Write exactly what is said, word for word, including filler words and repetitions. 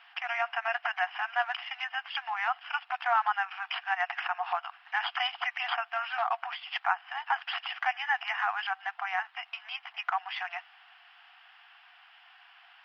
Kierująca Mercedesem, nawet się nie zatrzymując, rozpoczęła manewr wyprzedzania tych samochodów. Na szczęście piesza zdążyła opuścić pasy, a z przeciwka nie nadjechały żadne pojazdy i nic nikomu się nie stało.